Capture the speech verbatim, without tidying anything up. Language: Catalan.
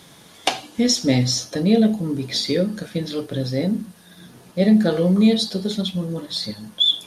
És més, tenia la convicció que fins al present eren calúmnies totes les murmuracions.